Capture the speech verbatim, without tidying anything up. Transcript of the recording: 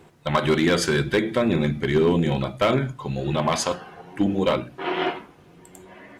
La mayoría se detectan en el período neonatal como una masa tumoral.